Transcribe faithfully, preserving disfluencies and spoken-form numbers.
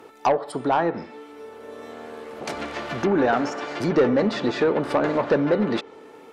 auch zu bleiben. Du lernst, wie der menschliche und vor allen Dingen auch der männliche